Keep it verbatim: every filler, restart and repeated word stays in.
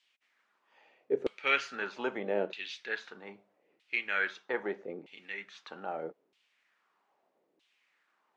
If a person is living out his destiny, he knows everything he needs to know.